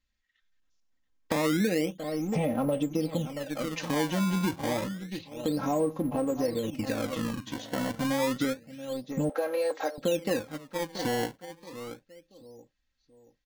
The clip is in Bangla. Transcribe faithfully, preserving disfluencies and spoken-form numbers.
তাহলে হ্যাঁ আমরা যদি এরকম ছয় জন যদি হয় তাহলে হাওড় খুব ভালো জায়গা আর কি যাওয়ার জন্য, বুঝছিস? কারণ ওখানে ওই যে নৌকা নিয়ে থাকতে হয় তো